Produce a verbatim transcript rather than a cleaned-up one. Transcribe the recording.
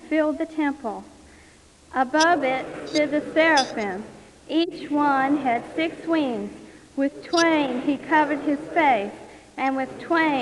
filled the temple. Above it stood the seraphim. Each one had six wings. With twain he covered his face, and with twain